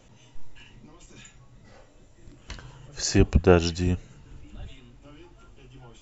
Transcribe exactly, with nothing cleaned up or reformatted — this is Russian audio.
все подожди